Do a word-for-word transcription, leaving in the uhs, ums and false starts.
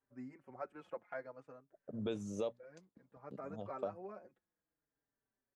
فاضيين فمحدش بيشرب حاجه مثلا. بالظبط. فاهم؟ انتوا حتى عادتكم على القهوه انتوا